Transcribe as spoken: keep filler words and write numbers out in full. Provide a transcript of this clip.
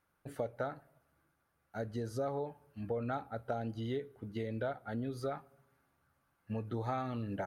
kumufata agezaho mbona atangiye kugenda anyuza muduhanda